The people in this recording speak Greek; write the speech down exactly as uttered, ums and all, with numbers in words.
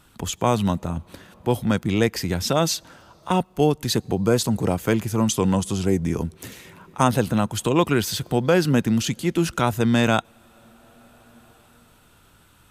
αποσπάσματα που έχουμε επιλέξει για σας από τις εκπομπές των Κουραφέλκυθρων στο Νόστος Radio. Αν θέλετε να ακούσετε ολόκληρες τις εκπομπές με τη μουσική τους κάθε μέρα